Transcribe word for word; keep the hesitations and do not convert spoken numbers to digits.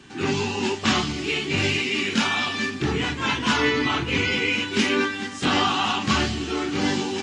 Lupang hinirang, kuya ka ng mag-ibig.